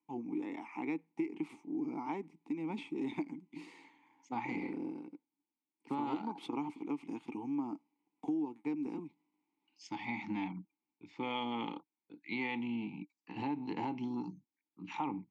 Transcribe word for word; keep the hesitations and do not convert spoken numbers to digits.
أو يعني حاجات تقرف وعادي الدنيا ماشية يعني. صحيح. آآ ف فهُم بصراحة في الأول وفي الآخر هُم قوة جامدة أوي. صحيح نعم. ف يعني هاد هاد ال الحرب